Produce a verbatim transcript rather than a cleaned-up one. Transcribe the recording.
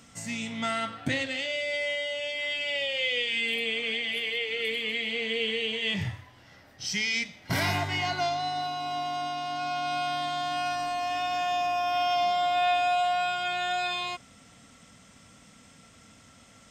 See my penny. She'd better be alone.